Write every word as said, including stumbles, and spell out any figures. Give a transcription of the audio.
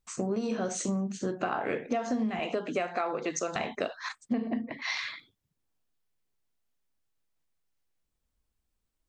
福利和薪资吧，要是哪一个比较高，我就做哪一个。